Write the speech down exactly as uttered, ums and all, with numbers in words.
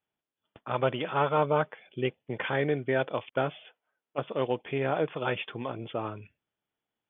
Aber die Arawak legten keinen Wert auf das, was Europäer als Reichtum ansahen.